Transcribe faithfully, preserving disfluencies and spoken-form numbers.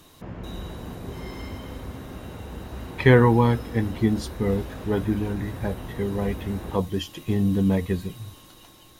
Kerouac and Ginsberg regularly had their writing published in the magazine.